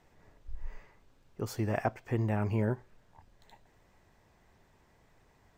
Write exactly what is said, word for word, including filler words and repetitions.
You'll see the apt pin down here.